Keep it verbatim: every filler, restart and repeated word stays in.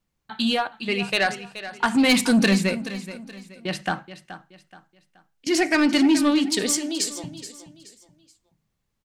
I A y le dijeras, hazme esto en tres D. Ya está. Es exactamente el mismo bicho, es el mismo.